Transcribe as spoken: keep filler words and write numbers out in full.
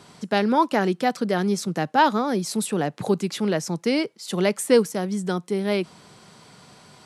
Principalement car les quatre derniers sont à part, hein, ils sont sur la protection de la santé, sur l'accès aux services d'intérêt